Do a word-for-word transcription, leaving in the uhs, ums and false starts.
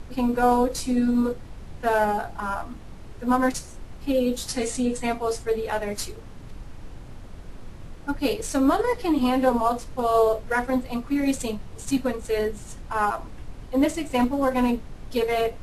You can go to the, um, the Mummers page to see examples for the other two. Okay, so Mummer can handle multiple reference and query se sequences. Um, in this example, we're going to give it